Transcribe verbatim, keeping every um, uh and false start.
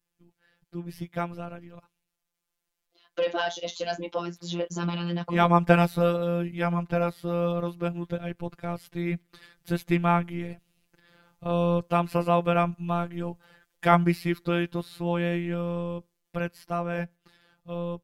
Tu by si kam zaradila? Prepáč, ešte raz mi povedz, že zamerané na koho? Ja mám teraz, ja mám teraz rozbehnuté aj podcasty Cesty mágie. Tam sa zaoberám mágiou. Kam by si v tejto svojej predstave